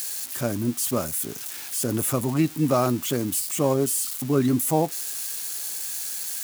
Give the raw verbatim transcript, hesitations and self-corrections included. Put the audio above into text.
Keinen Zweifel. Seine Favoriten waren James Joyce, William Faulkner